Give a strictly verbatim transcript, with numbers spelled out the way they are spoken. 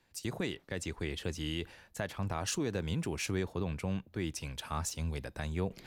集会该集会涉及在长达数月的民主示威活动中对警察行为的担忧。